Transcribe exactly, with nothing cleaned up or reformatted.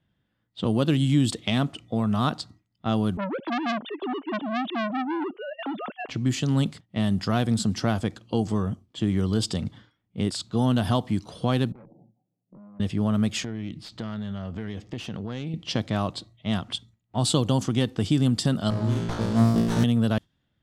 So whether you used amped or not, I would attribution link and driving some traffic over to your listing. It's going to help you quite a bit. And if you want to make sure it's done in a very efficient way, check out amped. Also, don't forget the Helium ten, uh, meaning that I